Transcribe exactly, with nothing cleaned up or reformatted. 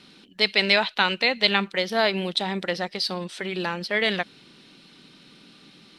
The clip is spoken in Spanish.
Depende bastante de la empresa. Hay muchas empresas que son freelancer en la